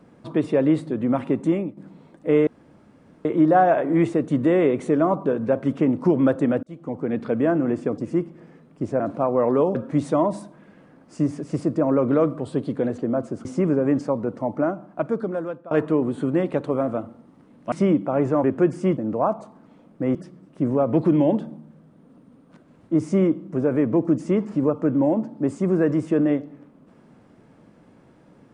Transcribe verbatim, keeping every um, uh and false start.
spécialiste du marketing, et il a eu cette idée excellente d'appliquer une courbe mathématique qu'on connaît très bien, nous les scientifiques, qui s'appelle un power law, de puissance. Si, si c'était en log-log, pour ceux qui connaissent les maths, ce serait ici, vous avez une sorte de tremplin, un peu comme la loi de Pareto, vous vous souvenez, quatre-vingts vingt. Ici, par exemple, il y a peu de sites, une droite, mais qui voit beaucoup de monde. Ici, vous avez beaucoup de sites qui voient peu de monde, mais si vous additionnez